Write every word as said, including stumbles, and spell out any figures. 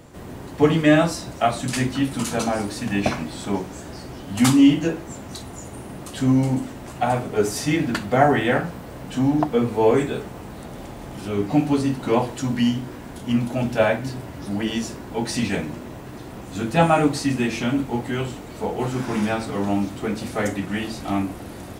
Polymers are subjective to thermal oxidation, so you need to have a sealed barrier to avoid the composite core to be in contact with oxygen. The thermal oxidation occurs for all the polymers around twenty-five degrees and